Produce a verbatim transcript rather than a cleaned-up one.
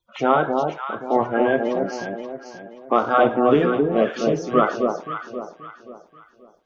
Not for her actions, but I believe that she's right.